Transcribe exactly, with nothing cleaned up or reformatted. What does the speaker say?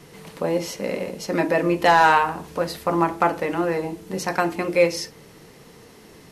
pues eh, se me permita pues formar parte, ¿no? de, de esa canción que es